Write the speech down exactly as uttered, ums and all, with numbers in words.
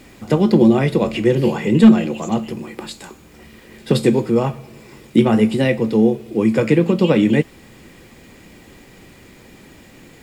やったこともない人が決めるのは変じゃないのかなって思いました。そして僕は今できないことを追いかけることが夢